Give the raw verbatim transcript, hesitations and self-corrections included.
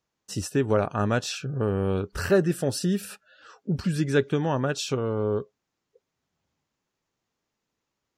assister voilà, à un match euh, très défensif, ou plus exactement un match... Euh,